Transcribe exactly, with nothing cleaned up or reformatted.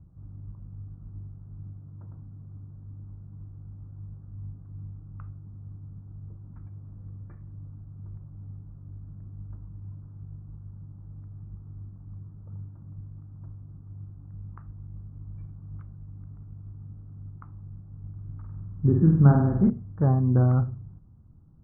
This is magnetic, and uh,